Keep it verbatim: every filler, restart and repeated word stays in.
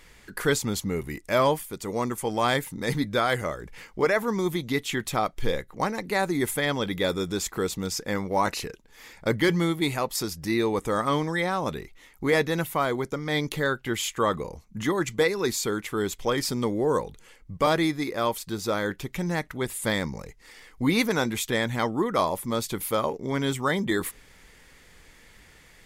Christmas movie, Elf, It's a Wonderful Life, maybe Die Hard. Whatever movie gets your top pick, why not gather your family together this Christmas and watch it? A good movie helps us deal with our own reality. We identify with the main character's struggle, George Bailey's search for his place in the world, Buddy the elf's desire to connect with family. We even understand how Rudolph must have felt when his reindeer